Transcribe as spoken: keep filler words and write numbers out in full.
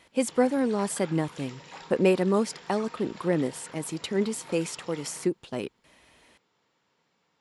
His brother-in-law said nothing, but made a most eloquent grimace as he turned his face toward his soup plate.